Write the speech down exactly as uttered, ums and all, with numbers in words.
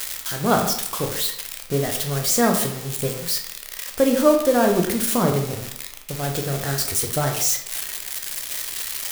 I must, of course, be left to myself in many things, but he hoped that I would confide in him if I did not ask his advice.